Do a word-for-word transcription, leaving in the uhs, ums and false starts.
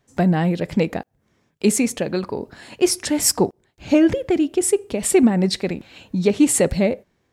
बनाए रखने का। इसी स्ट्रगल को, इस स्ट्रेस को हेल्दी तरीके से कैसे मैनेज करें, यही सब है